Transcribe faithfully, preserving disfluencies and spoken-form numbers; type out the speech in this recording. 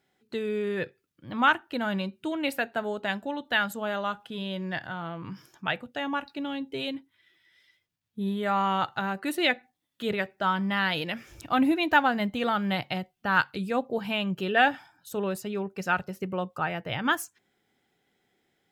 markkinoinnin tunnistettavuuteen, kuluttajansuojalakiin, ähm, vaikuttajamarkkinointiin. Ja äh, kysyjä kirjoittaa näin. On hyvin tavallinen tilanne, että joku henkilö, suluissa julkisartisti, bloggaaja, T M S,